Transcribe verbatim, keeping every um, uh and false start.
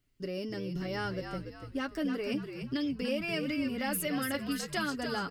ನಂಗ್ ಭಯ ಆಗತ್ತೆ. ಯಾಕಂದ್ರೆ ನಂಗ್ ಬೇರೆಯವ್ರಿಗ್ ನಿರಾಸೆ ಮಾಡಕ್ ಇಷ್ಟ ಆಗಲ್ಲ.